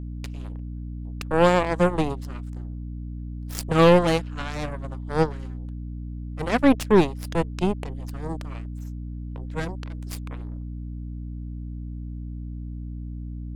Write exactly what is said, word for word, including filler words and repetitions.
came and tore all their leaves off them. The snow lay high over the whole land, and every tree stood deep in his own thoughts and dreamt of the spring.